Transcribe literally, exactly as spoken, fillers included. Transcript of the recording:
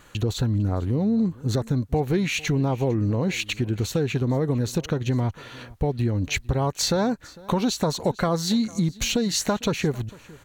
do seminarium. Zatem po wyjściu na wolność, kiedy dostaje się do małego miasteczka, gdzie ma podjąć pracę, korzysta z okazji i przeistacza się w